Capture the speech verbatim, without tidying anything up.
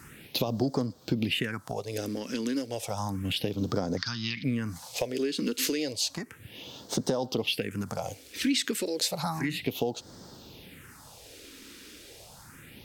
twee boeken publiceren op en gaan maar alleen nog maar verhalen met Steven de Bruin. Ik ga hier in een familie lezen, het Vleend Skip, verteld door Steven de Bruin. Frieske volksverhaal. Frieske volks.